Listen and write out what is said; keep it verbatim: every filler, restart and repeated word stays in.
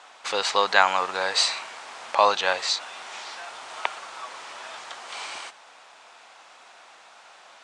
for the slow download, guys. Apologize.